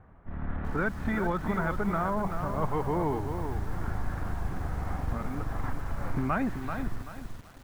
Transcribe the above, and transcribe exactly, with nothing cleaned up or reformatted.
Let's see what's going to happen now. Oh, oh, oh. Nice, nice, nice.